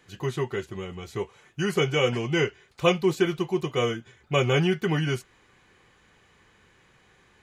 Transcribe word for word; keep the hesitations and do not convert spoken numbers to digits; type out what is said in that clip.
自己紹介してもらいましょう。ゆうさん、じゃああのね、担当してるとことか、まあ何言ってもいいです。